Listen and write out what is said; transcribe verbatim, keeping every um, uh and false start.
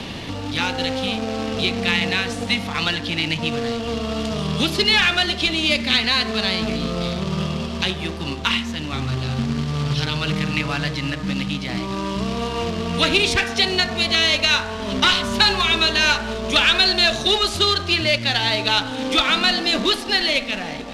याद रखिए, ये कायनात सिर्फ अमल के लिए नहीं बनाई गई, हुस्ने अमल के लिए ये कायनात बनाई गई। अय्युकुम अहसनु अमला, हर अमल करने वाला जन्नत में नहीं जाएगा, वही शख्स जन्नत में जाएगा। अहसनु अमला, जो अमल में खूबसूरती लेकर आएगा, जो अमल में हुस्न लेकर आएगा।